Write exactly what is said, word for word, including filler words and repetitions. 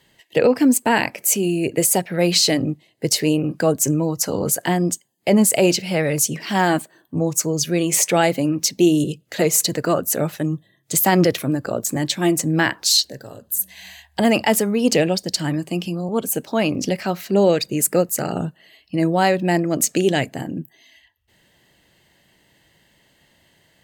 But it all comes back to the separation between gods and mortals. And in this age of heroes, you have mortals really striving to be close to the gods. They're often descended from the gods and they're trying to match the gods. And I think as a reader, a lot of the time you're thinking, well, what is the point? Look how flawed these gods are. You know, why would men want to be like them?